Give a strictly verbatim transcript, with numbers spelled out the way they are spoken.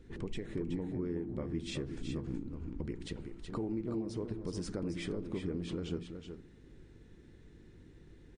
Pociechy mogły bawić się w nowym obiekcie. Koło miliona złotych pozyskanych środków, ja myślę, że